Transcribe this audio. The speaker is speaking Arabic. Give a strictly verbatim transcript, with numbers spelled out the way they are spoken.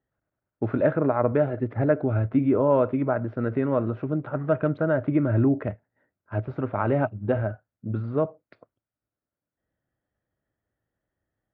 وفي الاخر العربيه هتتهلك وهتيجي اه هتيجي بعد سنتين، ولا شوف انت حاططها كام سنه، هتيجي مهلوكه، هتصرف عليها قدها بالظبط.